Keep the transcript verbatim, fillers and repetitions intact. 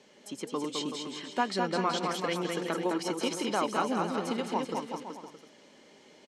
получить. Также на домашних страницах торговых сетей всегда указан инфотелефон.